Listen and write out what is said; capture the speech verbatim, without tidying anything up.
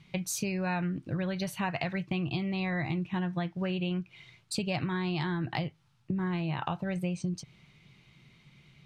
to um, really just have everything in there and kind of like waiting to get my um, I, my authorization to